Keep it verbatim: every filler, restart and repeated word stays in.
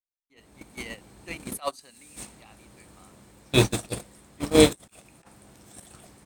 也也对你造成另一种压力，对吗？对对对，因为